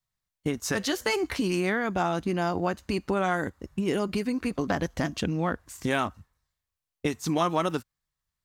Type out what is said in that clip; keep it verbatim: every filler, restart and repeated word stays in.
It's a- but just being clear about, you know, what people are, you know, giving people that attention works. Yeah. It's one, one of the